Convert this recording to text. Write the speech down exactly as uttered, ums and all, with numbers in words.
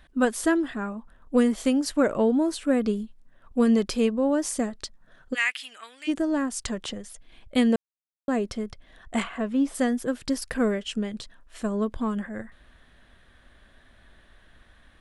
But somehow, when things were almost ready, when the table was set, lacking only the last touches, and the lighted, a heavy sense of discouragement fell upon her.